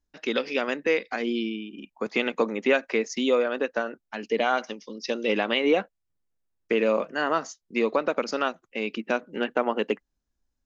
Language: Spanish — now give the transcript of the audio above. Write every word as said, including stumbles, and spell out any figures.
que lógicamente hay cuestiones cognitivas que sí, obviamente están alteradas en función de la media, pero nada más. Digo, ¿cuántas personas eh, quizás no estamos detectando